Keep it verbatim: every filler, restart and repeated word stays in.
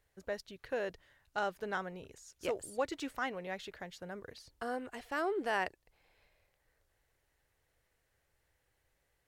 as best you could of the nominees. So yes. What did you find when you actually crunched the numbers? Um, I found that